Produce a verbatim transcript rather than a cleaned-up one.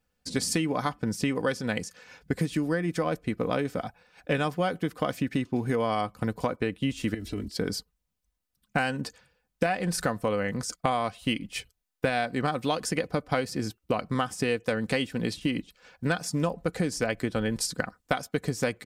Just see what happens, see what resonates, because you'll really drive people over. And I've worked with quite a few people who are kind of quite big YouTube influencers, and their Instagram followings are huge. Their, the amount of likes they get per post is like massive. Their engagement is huge. And that's not because they're good on Instagram. That's because they're